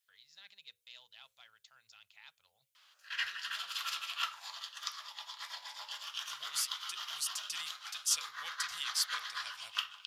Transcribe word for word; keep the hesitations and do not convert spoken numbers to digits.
He's not going to get bailed out by returns on capital. He paid too much. He paid too much. Well, what was, did, was did he? Did, so what did he expect to have happen?